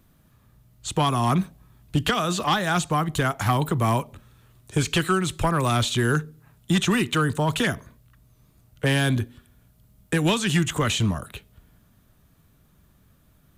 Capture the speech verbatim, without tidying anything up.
spot on, because I asked Bobby Hauck about his kicker and his punter last year each week during fall camp. And it was a huge question mark.